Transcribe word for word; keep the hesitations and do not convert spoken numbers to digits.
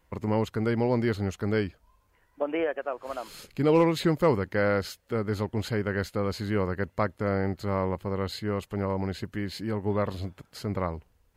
Bartomeu Escandell, molt bon dia, senyor Escandell. Bon dia, què tal, com anem? Quina valoració en feu des del Consell d'aquesta decisió, d'aquest pacte entre la Federació Espanyola de Municipis i el govern central?